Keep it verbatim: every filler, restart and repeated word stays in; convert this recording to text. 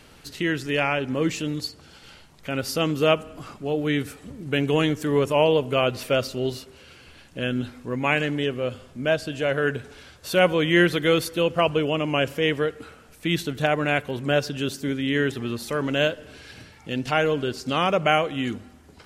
Tears of the eye, emotions, kind of sums up what we've been going through with all of God's festivals, and reminding me of a message I heard several years ago, still probably one of my favorite Feast of Tabernacles messages through the years. It was a sermonette entitled, "It's Not About You."